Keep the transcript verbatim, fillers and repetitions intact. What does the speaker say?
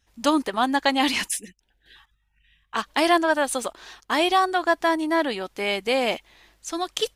ドンって真ん中にあるやつ。あ、アイランド型だ、そうそう。アイランド型になる予定で、そのキッ